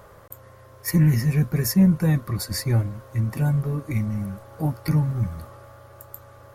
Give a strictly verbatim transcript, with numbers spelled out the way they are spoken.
Se les representa en procesión entrando en el "otro mundo".